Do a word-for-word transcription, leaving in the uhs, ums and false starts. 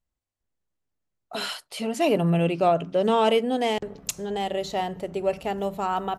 Oh, Dio, lo sai che non me lo ricordo? No, re- non è, non è recente, è di qualche anno fa, ma